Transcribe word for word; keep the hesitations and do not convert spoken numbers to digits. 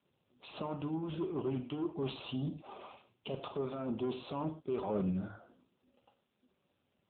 cent douze rue de Haussy, quatre-vingts, deux cents Péronne.